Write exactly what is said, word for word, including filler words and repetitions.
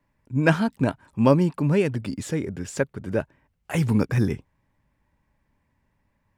ꯅꯍꯥꯛꯅ ꯃꯃꯤ ꯀꯨꯝꯍꯩ ꯑꯗꯨꯒꯤ ꯏꯁꯩ ꯑꯗꯨ ꯁꯛꯄꯗꯨꯗ ꯑꯩꯕꯨ ꯉꯛꯍꯜꯂꯦ꯫